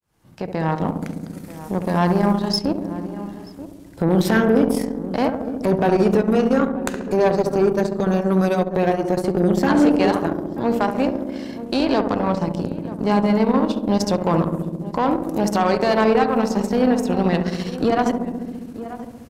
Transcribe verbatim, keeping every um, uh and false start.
que pegarlo. Lo pegaríamos así, como un sándwich, ¿eh? El palillito en medio y las estrellitas con el número pegadito así como un sándwich. Así queda, muy fácil. Y lo ponemos aquí. Ya tenemos nuestro cono, con nuestra bolita de Navidad, con nuestra estrella y nuestro número. Y ahora